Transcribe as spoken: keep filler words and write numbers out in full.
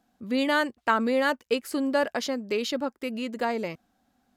विणान तामिळांत एक सुंदर अशें देशभक्ती गीत गायलें.